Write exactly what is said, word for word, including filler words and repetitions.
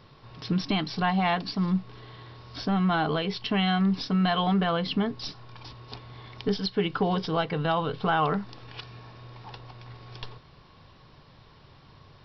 some stamps that I had, some some uh, lace trim, some metal embellishments. This is pretty cool. It's like a velvet flower.